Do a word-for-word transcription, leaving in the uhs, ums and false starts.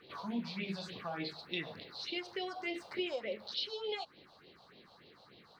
who Jesus Christ is. Și este o descriere. Cine